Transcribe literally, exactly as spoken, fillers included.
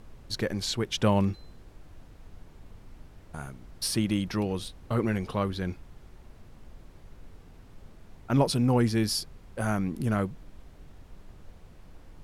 is getting switched on. Um, C D drawers opening and closing. And lots of noises, um, you know,